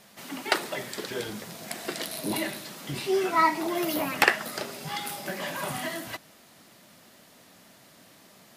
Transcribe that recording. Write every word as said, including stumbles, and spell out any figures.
Like the... Yeah. He's not doing that.